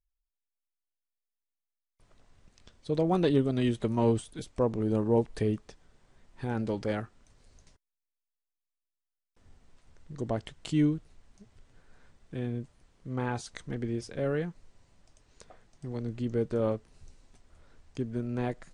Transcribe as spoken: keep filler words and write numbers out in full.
So the one that you're going to use the most is probably the rotate handle there. Go back to Q and mask maybe this area. I'm going to give it a give the neck